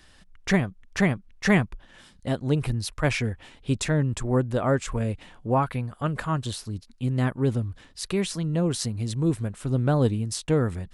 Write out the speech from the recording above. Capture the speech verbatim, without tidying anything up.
Tramp, tramp, tramp. At Lincoln's pressure, he turned toward the archway, walking unconsciously in that rhythm, scarcely noticing his movement for the melody and stir of it.